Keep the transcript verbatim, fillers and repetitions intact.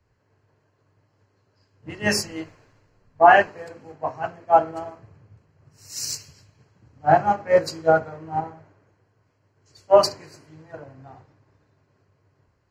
धीरे से बाएं पैर को बाहर निकालना, दाहिना पैर सीधा करना, स्वस्थ की स्थिति में रहना।